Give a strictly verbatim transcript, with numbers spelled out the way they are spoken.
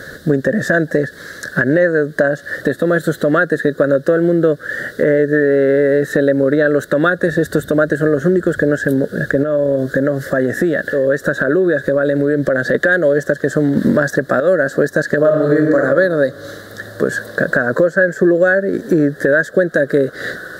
muy interesantes, anécdotas. Entonces toma estos tomates que cuando todo el mundo eh, de, se le morían los tomates, estos tomates son los únicos que no, se, que no, que no fallecían. O estas alubias que valen muy bien para secano, o estas que son más trepadoras, o estas que van muy bien para verde. Pues cada cosa en su lugar y, y te das cuenta que